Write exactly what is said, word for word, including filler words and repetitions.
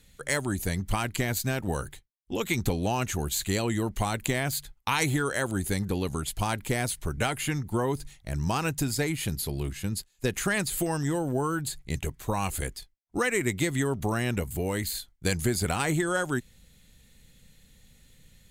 Everything Podcast Network. Looking to launch or scale your podcast? I Hear Everything delivers podcast production, growth, and monetization solutions that transform your words into profit. Ready to give your brand a voice? Then visit I Hear Everything.